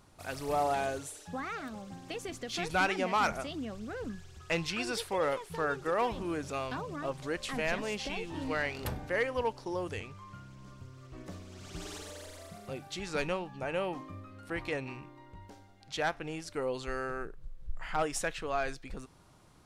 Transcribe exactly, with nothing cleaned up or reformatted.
as well as wow, this is the she's first not a Yamada. In your room. And Jesus, for a, for a girl who is um right. of rich family, she was wearing very little clothing. Like Jesus, I know I know, freaking Japanese girls are highly sexualized because